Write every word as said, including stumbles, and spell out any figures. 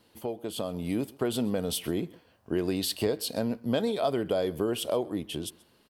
Focus on youth prison ministry, release kits, and many other diverse outreaches